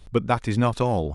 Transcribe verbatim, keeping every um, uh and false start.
But that is not all.